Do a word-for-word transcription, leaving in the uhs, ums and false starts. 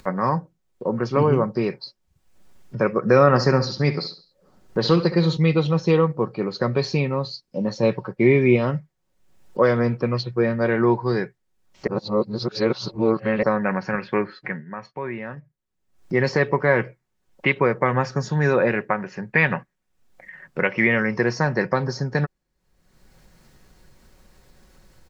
¿no? Hombres lobo y Ujú. vampiros. ¿De de dónde nacieron sus mitos? Resulta que esos mitos nacieron porque los campesinos, en esa época que vivían, obviamente no se podían dar el lujo de, de los de sus seres estaban almacenar los productos que más podían. Y en esa época el tipo de pan más consumido era el pan de centeno. Pero aquí viene lo interesante, el pan de centeno